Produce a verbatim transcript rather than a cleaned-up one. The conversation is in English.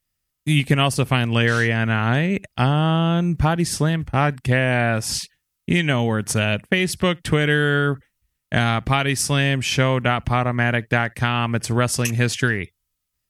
You can also find Larry and I on Potty Slam Podcast. You know where it's at. Facebook, Twitter, uh, Potty Slam Show dot podomatic dot com. It's wrestling history.